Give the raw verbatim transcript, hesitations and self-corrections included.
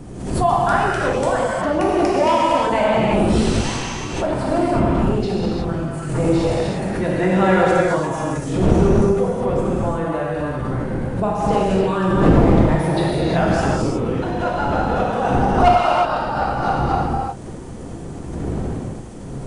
So I'm the one. Something wrong with that. But it's really not engaging with client's vision. Yeah, they hire us to find something. So it's important for us to find that kind of brand. While staying in line with the messages. Absolutely.